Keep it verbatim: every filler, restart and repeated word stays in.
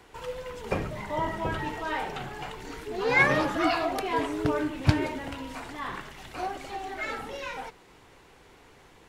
four forty-five. Yeah.